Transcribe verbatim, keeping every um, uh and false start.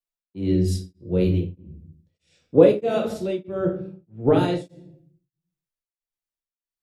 is waiting. Wake up, sleeper, rise